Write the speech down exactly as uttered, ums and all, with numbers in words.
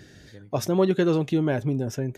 Azt nem mondjuk, hogy azon kívül mehet minden szerint.